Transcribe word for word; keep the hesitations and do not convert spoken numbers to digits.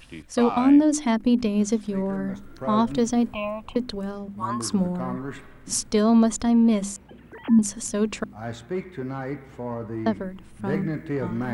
So on those happy days of yore, oft as I dare to dwell once more, still must I miss so true. I speak tonight for the dignity of man.